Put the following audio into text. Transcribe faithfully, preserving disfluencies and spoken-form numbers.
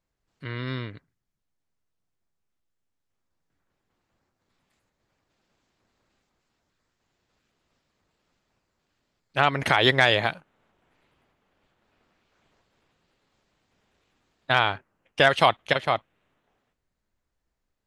อืมอ่ามันขายยังไงอะฮะอ่าแก้วช็อตแก้วช็อต